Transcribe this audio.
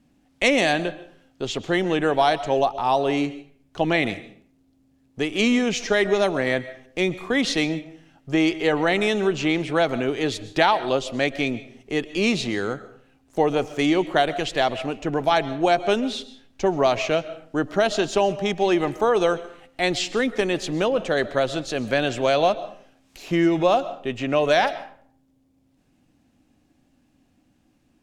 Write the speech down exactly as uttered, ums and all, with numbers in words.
and the supreme leader of Ayatollah Ali Khamenei. The E U's trade with Iran, increasing the Iranian regime's revenue, is doubtless making it easier for the theocratic establishment to provide weapons to Russia, repress its own people even further, and strengthen its military presence in Venezuela, Cuba. Did you know that?